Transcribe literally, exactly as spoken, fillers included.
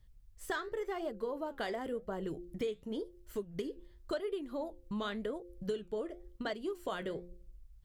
సాంప్రదాయ గోవా కళారూపాలు దేఖ్ని, ఫుగ్డి, కొరిడిన్హో, మాండో, దుల్పోడ్ మరియు ఫాడో.